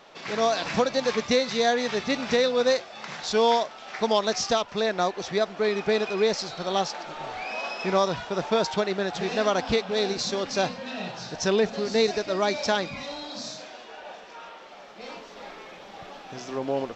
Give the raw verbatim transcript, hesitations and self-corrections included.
you know, put it into the danger area. They didn't deal with it. So, come on, let's start playing now, because we haven't really been at the races for the last, you know, the, for the first twenty minutes. We've never had a kick, really, so it's a, it's a lift we needed at the right time. Is there a moment